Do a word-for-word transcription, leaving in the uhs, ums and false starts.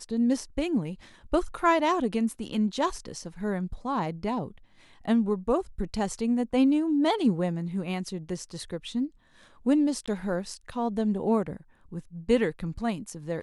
and Miss Bingley both cried out against the injustice of her implied doubt, and were both protesting that they knew many women who answered this description, when Mister Hurst called them to order, with bitter complaints of their